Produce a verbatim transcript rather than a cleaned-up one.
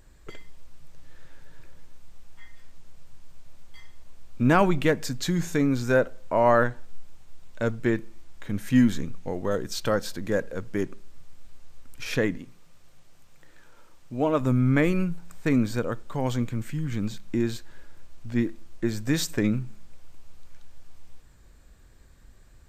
Now we get to two things that are a bit confusing, or where it starts to get a bit shady. One of the main things that are causing confusions is the is this thing